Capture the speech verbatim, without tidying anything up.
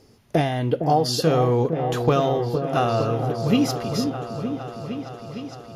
and also twelve of these pieces.